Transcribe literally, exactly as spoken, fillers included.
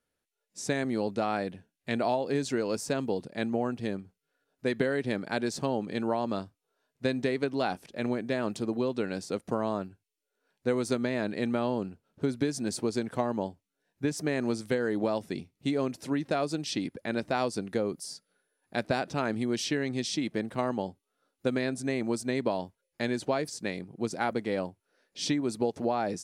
Samuel died, and all Israel assembled and mourned him. They buried him at his home in Ramah. Then David left and went down to the wilderness of Paran. There was a man in Maon, whose business was in Carmel. This man was very wealthy. He owned three thousand sheep and a thousand goats. At that time he was shearing his sheep in Carmel. The man's name was Nabal, and his wife's name was Abigail. She was both wise